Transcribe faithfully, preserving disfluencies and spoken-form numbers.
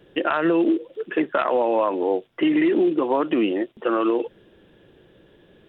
အားလုံးကိစ္စအဝဝကိုဒီလေးဦးသဘောတူရင်ကျွန်တော်တို့